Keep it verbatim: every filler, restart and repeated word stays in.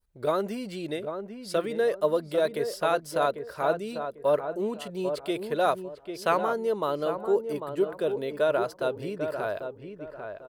गांधी जी ने सविनय अवज्ञा के साथ साथ खादी और ऊंच नीच के खिलाफ सामान्य मानव को एकजुट करने का रास्ता भी दिखाया।